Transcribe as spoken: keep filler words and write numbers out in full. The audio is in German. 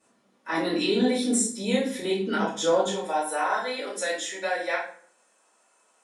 Einen ähnlichen Stil pflegten auch Giorgio Vasari und sein Schüler Jac.